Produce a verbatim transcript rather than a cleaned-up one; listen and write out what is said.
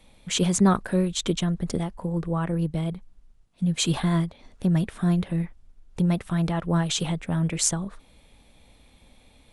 She has not courage to jump into that cold, watery bed. And if she had, they might find her. They might find out why she had drowned herself.